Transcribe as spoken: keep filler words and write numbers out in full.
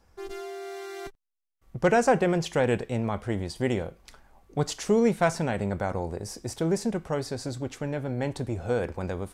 But as I demonstrated in my previous video, what's truly fascinating about all this is to listen to processes which were never meant to be heard when they were